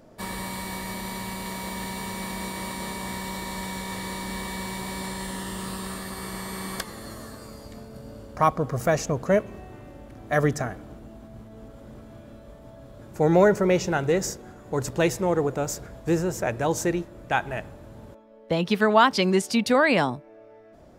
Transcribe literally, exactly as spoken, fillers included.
Proper professional crimp every time. For more information on this or to place an order with us, visit us at del city dot net. Thank you for watching this tutorial.